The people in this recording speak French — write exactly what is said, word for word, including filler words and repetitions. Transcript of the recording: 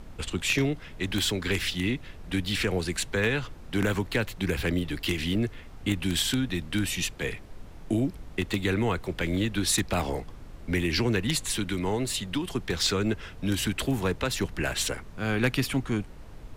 L'instruction est de son greffier, de différents experts, de l'avocate de la famille de Kevin et de ceux des deux suspects. O est également accompagné de ses parents. Mais les journalistes se demandent si d'autres personnes ne se trouveraient pas sur place. Euh, la question que